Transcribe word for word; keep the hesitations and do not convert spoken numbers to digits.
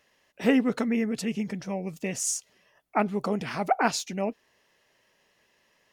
hey, we're coming in, we're taking control of this, and we're going to have astronauts.